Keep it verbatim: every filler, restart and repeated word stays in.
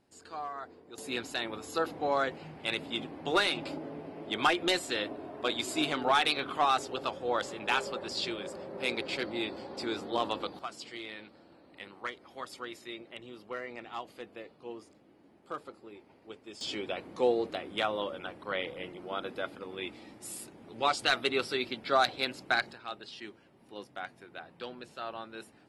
This car, you'll see him standing with a surfboard, and if you blink, you might miss it, but you see him riding across with a horse, and that's what this shoe is, paying a tribute to his love of equestrian and ra horse racing, and he was wearing an outfit that goes perfectly with this shoe, that gold, that yellow, and that gray, and you want to definitely watch that video so you can draw hints back to how the shoe flows back to that. Don't miss out on this.